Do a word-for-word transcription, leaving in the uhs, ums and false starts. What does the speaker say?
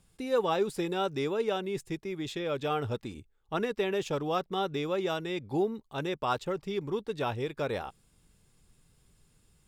ભારતીય વાયુસેના દેવૈયાની સ્થિતિ વિશે અજાણ હતી અને તેણે શરૂઆતમાં દેવૈયાને ગુમ અને પાછળથી મૃત જાહેર કર્યા.